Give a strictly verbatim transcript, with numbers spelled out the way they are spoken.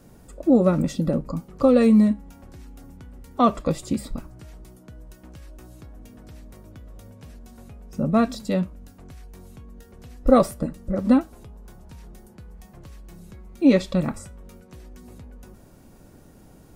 Wkłuwamy szydełko. Kolejny. Oczko ścisłe. Zobaczcie. Proste, prawda? I jeszcze raz.